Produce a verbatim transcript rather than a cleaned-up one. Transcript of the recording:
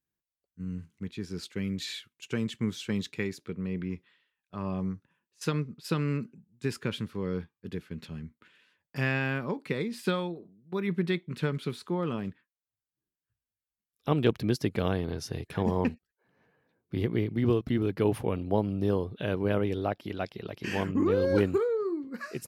Mm, which is a strange, strange move, strange case, but maybe um, some some discussion for a, a different time. Uh, okay, so what do you predict in terms of scoreline? I'm the optimistic guy, and I say, come on. we, we we will we will go for a one nil, a very lucky, lucky, lucky one nil win. It's